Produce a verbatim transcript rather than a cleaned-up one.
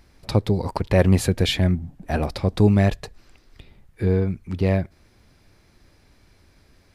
adható, akkor természetesen eladható, mert ö, ugye